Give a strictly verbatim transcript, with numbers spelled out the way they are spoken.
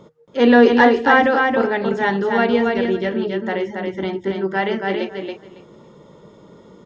Eloy Alfaro organizando varias guerrillas militares en diferentes lugares del eje.